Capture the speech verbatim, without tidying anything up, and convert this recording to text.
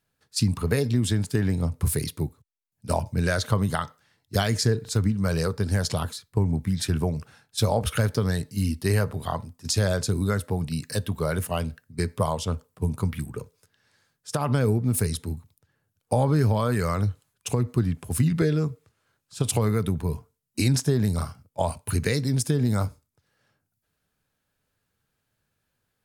sine privatlivsindstillinger på Facebook. Nå, men lad os komme i gang. Jeg er ikke selv så vild med at lave den her slags på en mobiltelefon, så opskrifterne i det her program, det tager altså udgangspunkt i, at du gør det fra en webbrowser på en computer. Start med at åbne Facebook. Oppe i højre hjørne, tryk på dit profilbillede, så trykker du på indstillinger og privatindstillinger.